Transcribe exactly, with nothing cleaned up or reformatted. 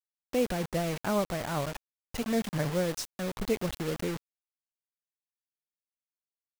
Day by day, hour by hour, take note of my words, I will predict what you will do.